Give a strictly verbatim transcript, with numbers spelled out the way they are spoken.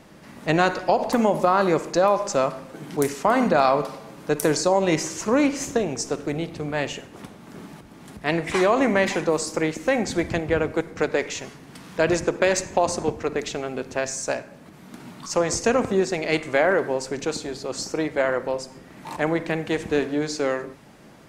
And at optimal value of delta, we find out that there's only three things that we need to measure. And if we only measure those three things, we can get a good prediction. That is the best possible prediction on the test set. So instead of using eight variables, we just use those three variables. And we can give the user